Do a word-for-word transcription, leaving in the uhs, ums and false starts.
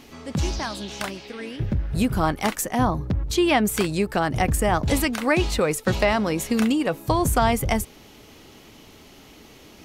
The two thousand twenty-three Yukon X L. G M C Yukon X L is a great choice for families who need a full-size S U V.